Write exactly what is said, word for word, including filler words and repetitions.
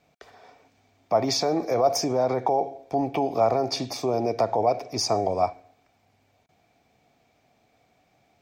Parisen ebatzi beharreko puntu garrantzitsuenetako bat izango da.